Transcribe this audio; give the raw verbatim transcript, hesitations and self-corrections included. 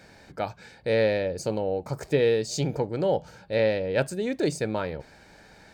か、えー、その確定申告の、えー、やつで言うとせんまんえんを